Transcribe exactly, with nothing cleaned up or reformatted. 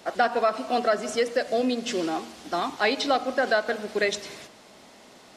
Dacă va fi contrazis, este o minciună. Da? Aici, la Curtea de Apel București,